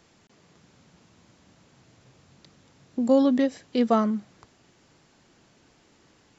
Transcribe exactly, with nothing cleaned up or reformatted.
голубев иван